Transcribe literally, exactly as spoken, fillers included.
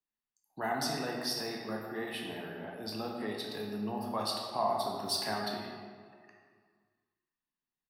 Ramsey Lake State Recreation Area is located in the northwest part of this county.